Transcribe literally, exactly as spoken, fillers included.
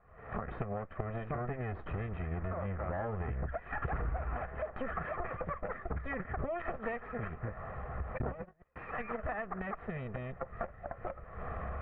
Carson one twenty, nothing is changing, it is oh, evolving. Dude, who's next to me? Who's the second next to me, dude?